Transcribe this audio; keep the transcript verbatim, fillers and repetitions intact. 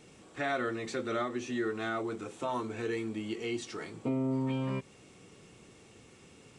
pattern, except that obviously you're now with the thumb hitting the A string.